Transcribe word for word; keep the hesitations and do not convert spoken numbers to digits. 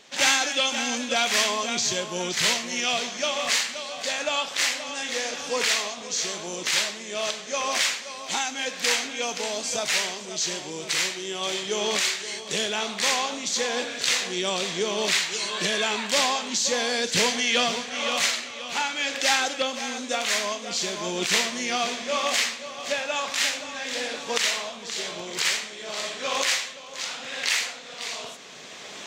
دردمون دوا میشه و تو میای یا دلا خونه خدا میشه و تو میای یا همه دنیا با صفا میشه و تو میای یا دلم وا میشه میای یا دلم وا میشه تو میای همه دردمون دوا میشه و تو میای یا دلا خونه خدا میشه و تو میای یا